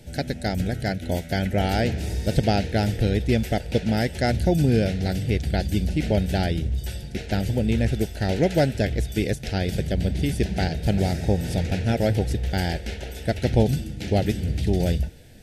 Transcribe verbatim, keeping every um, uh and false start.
ฆาตกรรมและการก่อการร้ายรัฐบาลกลางเผยเตรียมปรับกฎหมายการเข้าเมืองหลังเหตุกราดยิงที่บอนไดติดตามทั้งหมดนี้ในสรุปข่าวรอบวันจาก เอส บี เอส ไทยประจำวันที่สิบแปดธันวาคมสองพันห้าร้อยหกสิบแปดกับกระผมวาริศหนุนช่วย